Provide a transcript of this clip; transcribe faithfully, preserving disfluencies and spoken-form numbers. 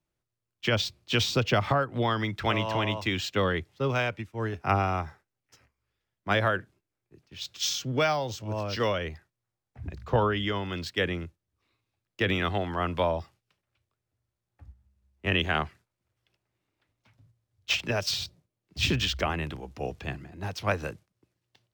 Just just such a heartwarming twenty twenty-two oh, story. So happy for you. Uh, my heart just swells with oh, joy at Corey Yeoman's getting getting a home run ball. Anyhow, that's should have just gone into a bullpen, man. That's why the